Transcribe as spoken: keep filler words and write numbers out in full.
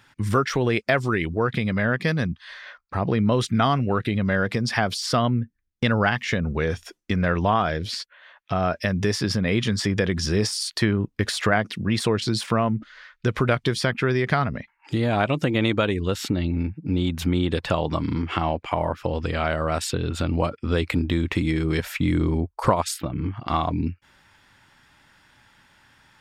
virtually every working American and probably most non-working Americans have some interaction with in their lives. Uh, and this is an agency that exists to extract resources from the productive sector of the economy. Yeah, I don't think anybody listening needs me to tell them how powerful the I R S is and what they can do to you if you cross them. Um,